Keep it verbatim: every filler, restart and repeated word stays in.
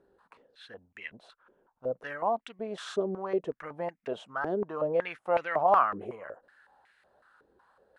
said Bince, "that there ought to be some way to prevent this man doing any further harm here."